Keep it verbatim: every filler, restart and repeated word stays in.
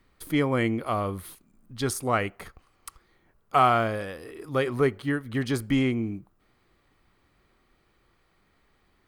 feeling of just like, uh, like like you're you're just being